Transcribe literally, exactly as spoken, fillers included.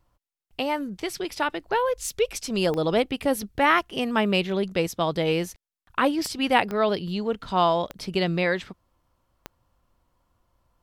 And this week's topic, well, it speaks to me a little bit because back in my Major League Baseball days, I used to be that girl that you would call to get a marriage proposal.